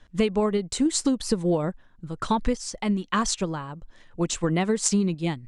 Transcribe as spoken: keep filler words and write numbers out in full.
They boarded two sloops of war, the Compass and the Astrolabe, which were never seen again.